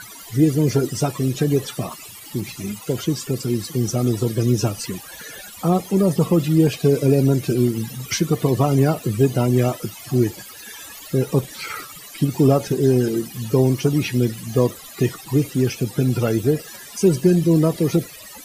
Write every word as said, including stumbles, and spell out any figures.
wiedzą, że zakończenie trwa później. To wszystko, co jest związane z organizacją. A u nas dochodzi jeszcze element przygotowania, wydania płyt. Od kilku lat dołączyliśmy do tych płyt jeszcze pendrive'y, ze względu na to, że